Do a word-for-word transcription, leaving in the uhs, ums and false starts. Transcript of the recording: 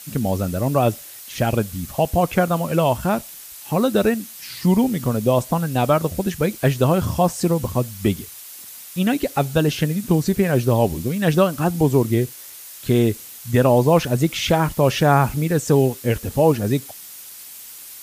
که مازندران را از شر دیوها پاک کردم و الی آخر. حالا داره شروع میکنه داستان نبرد خودش با یک اژدهای خاصی رو بخواد بگه. اینایی که اول شنیدید توصیف این اژدها بود و این اژدها اینقدر بزرگه که درازاش از یک شهر تا شهر میرسه و ارتفاعش از یک